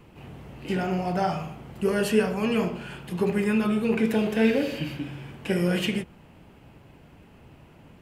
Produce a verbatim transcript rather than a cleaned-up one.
y la no atajo. Yo decía, coño, estoy compitiendo aquí con Christian Taylor, que yo de chiquito